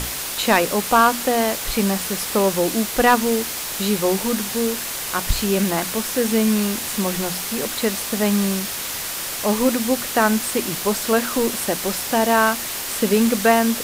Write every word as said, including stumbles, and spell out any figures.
Čaj o páté přinese stolovou úpravu, živou hudbu a příjemné posezení s možností občerstvení. O hudbu k tanci i poslechu se postará swing band